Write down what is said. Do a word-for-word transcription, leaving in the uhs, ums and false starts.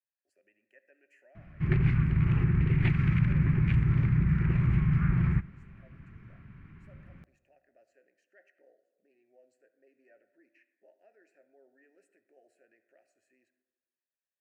I mean, get them to try. Some companies talk about setting stretch goals, meaning ones that may be out of reach, while others have more realistic goal-setting processes